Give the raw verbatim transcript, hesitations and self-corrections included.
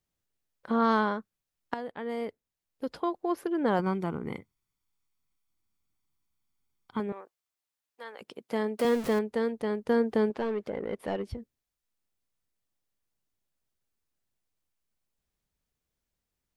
ああ、あ、あれ、投稿するならなんだろうね。あの、なんだっけ、タンタンタンタンタンタンタンタンみたいなやつあるじゃん。